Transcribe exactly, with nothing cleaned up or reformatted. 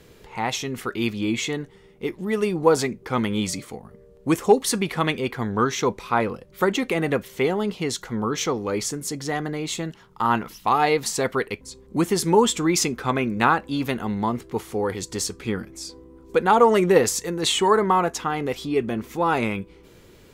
passion for aviation, it really wasn't coming easy for him. With hopes of becoming a commercial pilot, Frederick ended up failing his commercial license examination on five separate occasions, with his most recent coming not even a month before his disappearance. But not only this, in the short amount of time that he had been flying,